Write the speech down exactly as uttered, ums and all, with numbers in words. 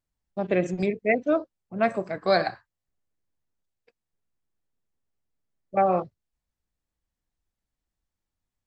Con tres mil pesos, una Coca-Cola. Wow.